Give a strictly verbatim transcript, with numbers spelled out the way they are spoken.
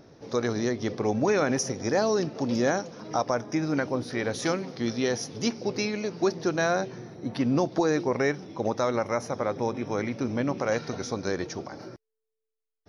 Hoy día que promuevan ese grado de impunidad a partir de una consideración que hoy día es discutible, cuestionada y que no puede correr como tabla rasa para todo tipo de delitos y menos para estos que son de derecho humano.